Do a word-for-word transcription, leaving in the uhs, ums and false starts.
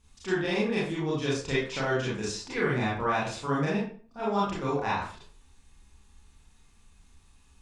Mister Dane, if you will just take charge of the steering apparatus for a minute, I want to go aft.